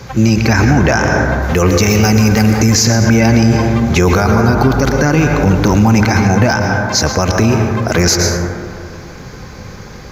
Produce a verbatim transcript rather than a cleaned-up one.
Nikah muda, Dul Jailani dan Tien Sabiani juga mengaku tertarik untuk menikah muda seperti Rizky